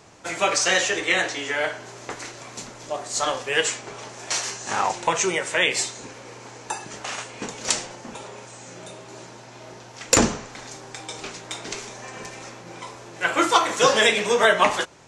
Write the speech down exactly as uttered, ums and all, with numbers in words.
If you fucking say that shit again, T J. Fucking son of a bitch. Ow. Punch you in your face. Now quit fucking filming making blueberry muffins.